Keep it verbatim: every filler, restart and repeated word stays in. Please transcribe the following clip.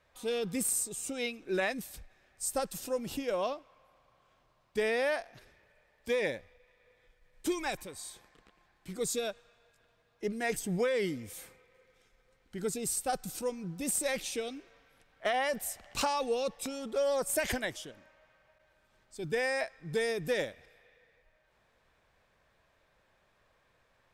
uh, this swing length, start from here, there, there, two meters, because uh, it makes wave, because it starts from this action, adds power to the second action. So there, there, there.